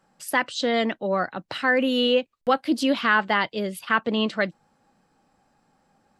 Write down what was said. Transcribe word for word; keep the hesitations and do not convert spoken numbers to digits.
reception or a party? What could you have that is happening towards